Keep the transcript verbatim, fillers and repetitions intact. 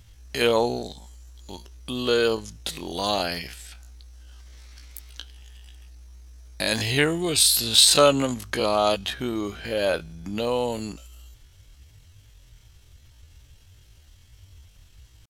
ill-lived life. And here was the Son of God who had known